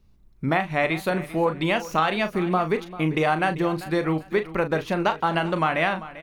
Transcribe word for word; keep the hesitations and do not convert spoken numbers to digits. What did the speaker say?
ਮੈਂ Harrison Ford ਦੀਆਂ ਸਾਰੀਆਂ ਫਿਲਮਾਂ ਵਿੱਚ ਇੰਡੀਆਨਾ ਜੋਨਸ ਦੇ ਰੂਪ ਵਿੱਚ ਪ੍ਰਦਰਸ਼ਨ ਦਾ ਆਨੰਦ ਮਾਣਿਆ।